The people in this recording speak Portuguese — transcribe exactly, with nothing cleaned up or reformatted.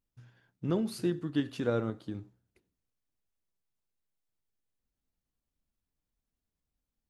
Não sei por que que tiraram aquilo.